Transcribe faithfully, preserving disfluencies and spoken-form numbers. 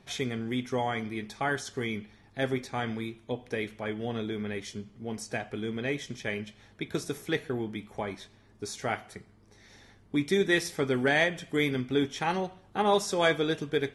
and redrawing the entire screen every time we update by one illumination, one step illumination change, because the flicker will be quite distracting. We do this for the red, green and blue channel, and also I have a little bit of